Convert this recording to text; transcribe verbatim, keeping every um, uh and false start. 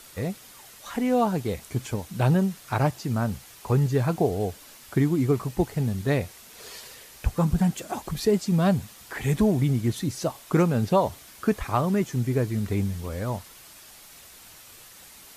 화려하게 그쵸. 나는 알았지만 건재하고 그리고 이걸 극복했는데 독감보단 조금 세지만 그래도 우린 이길 수 있어. 그러면서 그 다음에 준비가 지금 돼 있는 거예요.